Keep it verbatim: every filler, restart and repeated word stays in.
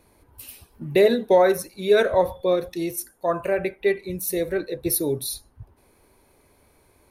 Del Boy's year of birth is contradicted in several episodes.